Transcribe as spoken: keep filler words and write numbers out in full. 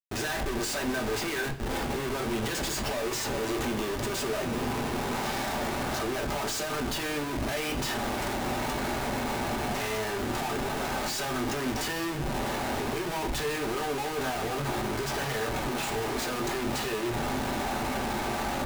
exactly the same numbers here, and you're going to be just as close as if you did this way. So we got zero point seven two eight and zero point seven three two. If we want to, we'll lower that one just a hair, just seven three two.